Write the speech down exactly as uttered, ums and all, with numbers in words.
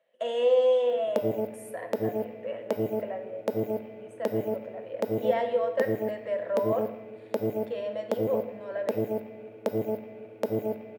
Exactamente, Angélica, la vi. Esa me dijo que la viera. Y hay otra de terror que me dijo no la vi.